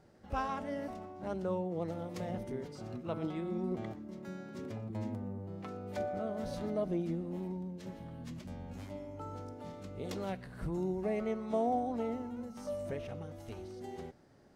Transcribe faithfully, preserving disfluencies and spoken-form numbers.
Spotted, I know what I'm after. It's loving you. Oh, it's loving you. It's like a cool rainy morning. It's fresh on my face.